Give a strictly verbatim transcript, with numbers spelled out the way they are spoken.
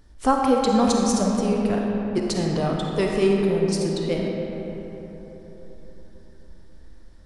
Thalcave did not understand Theuka, it turned out, though Theuka understood him.